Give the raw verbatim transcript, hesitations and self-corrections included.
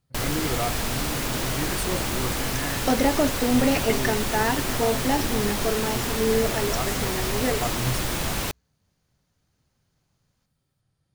Otra costumbre es cantar coplas, una forma de saludo a la expresión de Miguel.